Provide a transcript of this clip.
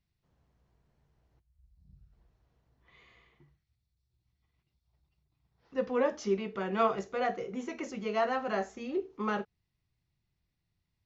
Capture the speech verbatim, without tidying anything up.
De pura chiripa, no, espérate. Dice que su llegada a Brasil marcó